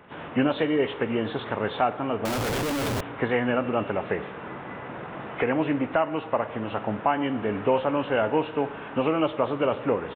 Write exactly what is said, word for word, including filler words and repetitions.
y una serie de experiencias que resaltan las buenas acciones que se generan durante la feria. Queremos invitarlos para que nos acompañen del dos al once de agosto, no solo en las plazas de las flores,